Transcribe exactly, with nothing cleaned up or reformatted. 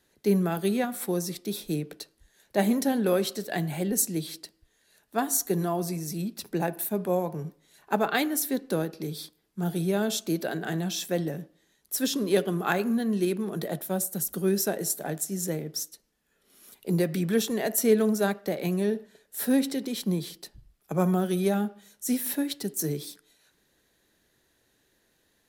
den Maria vorsichtig hebt. Dahinter leuchtet ein helles Licht. Was genau sie sieht, bleibt verborgen. Aber eines wird deutlich: Maria steht an einer Schwelle, zwischen ihrem eigenen Leben und etwas, das größer ist als sie selbst. In der biblischen Erzählung sagt der Engel: Fürchte dich nicht. Aber Maria, sie fürchtet sich.